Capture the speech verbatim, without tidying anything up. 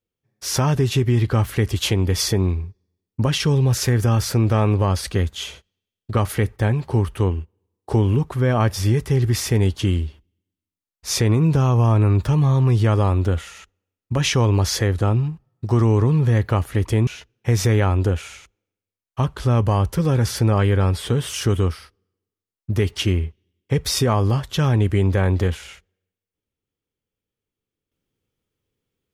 Sadece bir gaflet içindesin. Baş olma sevdasından vazgeç. Gafletten kurtul. Kulluk ve acziyet elbiseni giy. Senin davanın tamamı yalandır. Baş olma sevdan, gururun ve gafletin hezeyandır. Hakla batıl arasını ayıran söz şudur: de ki, hepsi Allah canibindendir.